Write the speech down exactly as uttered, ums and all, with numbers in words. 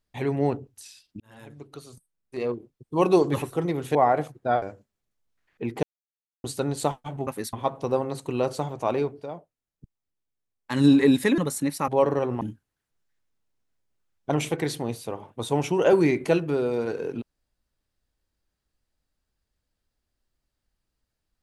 حلو موت. بحب القصص دي قوي. برضه تحفة. بيفكرني بالفيلم، عارف بتاع الكلب مستني صاحبه في اسم محطة ده، والناس كلها اتصاحبت عليه وبتاع انا ال- الفيلم ده بس نفسي بره الم... اعرف. انا مش فاكر اسمه ايه الصراحة، بس هو مشهور قوي كلب.